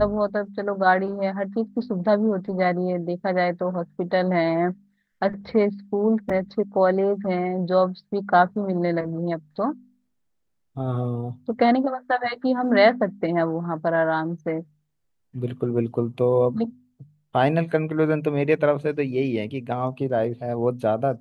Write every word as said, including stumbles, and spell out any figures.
तब होता, चलो गाड़ी है, हर चीज की सुविधा भी होती जा रही है, देखा जाए तो हॉस्पिटल है, अच्छे स्कूल है, अच्छे कॉलेज हैं, जॉब्स भी काफी मिलने लगी हैं अब तो। हाँ तो कहने का मतलब है कि हम रह सकते हैं वहां पर आराम से। बिल्कुल बिल्कुल। तो अब लेकिन फाइनल कंक्लूजन तो मेरी तरफ से तो यही है कि गांव की लाइफ है वो ज्यादा